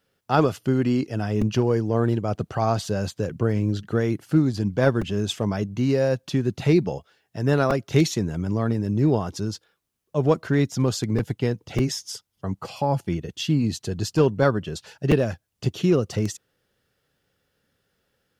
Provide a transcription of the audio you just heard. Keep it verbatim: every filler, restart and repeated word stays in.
I'm a foodie and I enjoy learning about the process that brings great foods and beverages from idea to the table. And then I like tasting them and learning the nuances of what creates the most significant tastes, from coffee to cheese to distilled beverages. I did a tequila taste.